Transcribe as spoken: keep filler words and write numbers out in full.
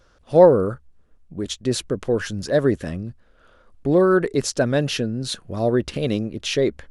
Horror, which disproportions everything, blurred its dimensions while retaining its shape.